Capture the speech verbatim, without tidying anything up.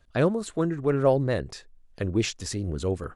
I almost wondered what it all meant and wished the scene was over.